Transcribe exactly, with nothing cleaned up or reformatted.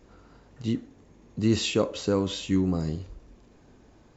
This Shop sells Siew Mai